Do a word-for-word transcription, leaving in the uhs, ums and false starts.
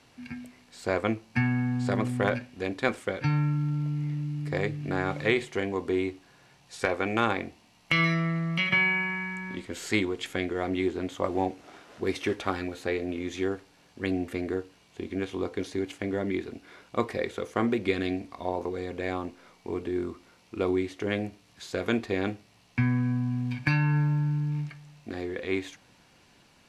seven, seventh fret, then tenth fret. Okay, now A string will be seven, nine. You can see which finger I'm using, so I won't waste your time with saying use your ring finger. So you can just look and see which finger I'm using. Okay, so from beginning all the way down, we'll do low E string, seven, ten. Now your A string,